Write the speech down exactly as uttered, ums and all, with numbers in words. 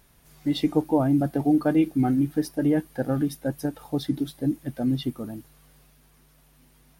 Mexikoko hainbat egunkarik manifestariak terroristatzat jo zituzten eta Mexikoren.